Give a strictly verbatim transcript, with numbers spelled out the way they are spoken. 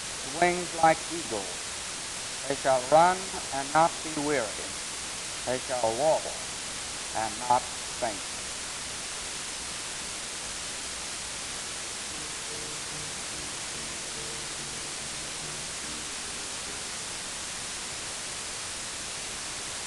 wings like eagles. They shall run and not be weary. They shall walk and not faint.